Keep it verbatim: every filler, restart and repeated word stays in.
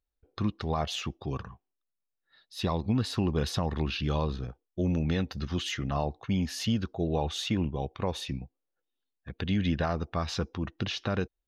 protelar socorro. Se alguma celebração religiosa ou momento devocional coincide com o auxílio ao próximo, a prioridade passa por prestar